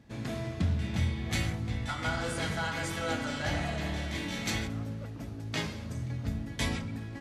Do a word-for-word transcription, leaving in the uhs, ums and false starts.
Our mothers and fathers throughout the land.